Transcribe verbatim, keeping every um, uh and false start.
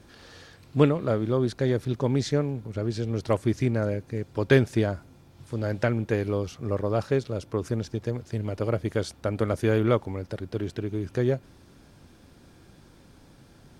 Bueno, la Bilbao Vizcaya Film Commission, como sabéis, es nuestra oficina de, que potencia fundamentalmente los, los rodajes, las producciones cinematográficas, tanto en la ciudad de Bilbao como en el territorio histórico de Vizcaya.